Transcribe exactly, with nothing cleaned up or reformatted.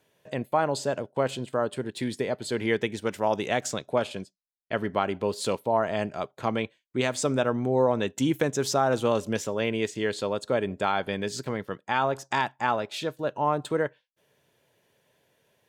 And final set of questions for our Twitter Tuesday episode here. Thank you so much for all the excellent questions, everybody, both so far and upcoming. We have some that are more on the defensive side as well as miscellaneous here. So let's go ahead and dive in. This is coming from Alex at Alex Shiflett on Twitter.